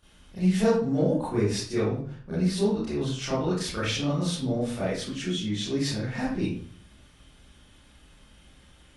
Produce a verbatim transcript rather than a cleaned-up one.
And he felt more queer still when he saw that there was a troubled expression on the small face which was usually so happy.